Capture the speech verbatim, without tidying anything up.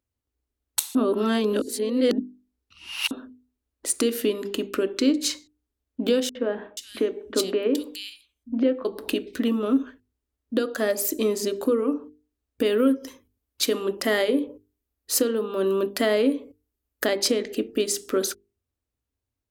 Stephen Kiprotich, Joshua Cheptogei, Jacob Kiplimo, Dorcas Inzikuru, Peruth Chemutai, Solomon Mutai kaachiel gi Peace Prosper.